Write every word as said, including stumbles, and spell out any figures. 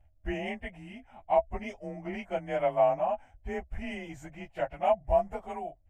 Paint गी अपनी उंगली कन्नै रलाना ते फ्ही इसगी चटना बंद करो।